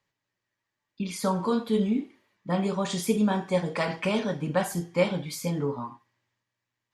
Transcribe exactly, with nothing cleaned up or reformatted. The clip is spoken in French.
Ils sont contenus dans les roches sédimentaires calcaires des basses terres du Saint-Laurent.